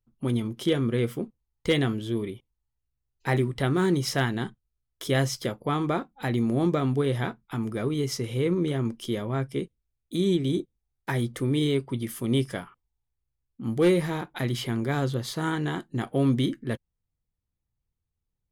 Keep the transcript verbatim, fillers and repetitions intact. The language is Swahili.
mwenye mkia mrefu tena mzuri. Aliutamani sana kiasi cha kwamba alimuomba mbweha amgawie sehemu ya mkia wake ili aitumie kujifunika. Mbweha alishangazwa sana na ombi la